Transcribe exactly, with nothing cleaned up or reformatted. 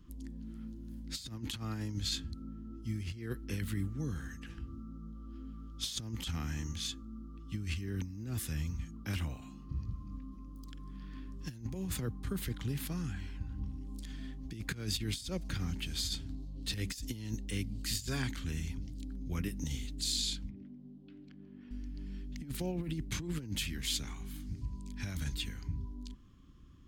Sometimes you hear every word. Sometimes you hear nothing at all. And both are perfectly fine, because your subconscious takes in exactly what it needs. You've already proven to yourself, haven't you,